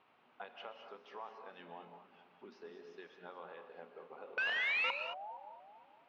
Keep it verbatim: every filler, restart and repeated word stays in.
I just don't trust anyone who says they've never had a hamburger helper.